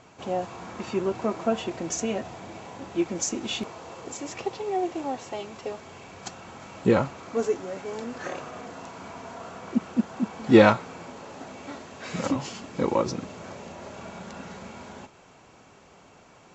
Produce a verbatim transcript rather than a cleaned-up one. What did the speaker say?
Yeah, if you look real close, you can see it. You can see she. Is this catching everything we're saying too? Yeah. Was it your hand? Right. Yeah. No, it wasn't.